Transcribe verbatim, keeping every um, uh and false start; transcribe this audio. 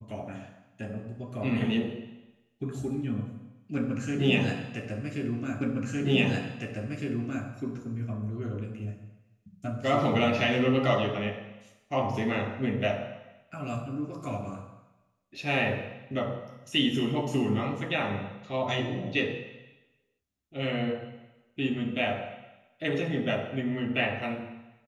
ประกอบนะแต่โน้ตบุ๊กประกอบอันนี้คุ้นๆอยู่เหมือนมันเคยได้ยินแหละแต่แต่ไม่เคยรู้มากเหมือนมันเคยได้ยินแหละแต่แต่ไม่เคยรู้มากคุณคุณมีความรู้เกี่ยวกับเรื่องนี้ไหมก็ผมกำลังใช้โน้ตบุ๊กประกอบอยู่ตอนนี้พ่อผมซื้อมาหมื่นแปดอ้าวเหรอโน้ตบุ๊กประกอบเหรอใช่แบบสี่ศูนย์หกศูนย์มั้งสักอย่างคอไอเจ็ดเออสี่หมื่นแปดเอ้ไม่ใช่หมื่นแปดหนึ่งหมื่นแปดพัน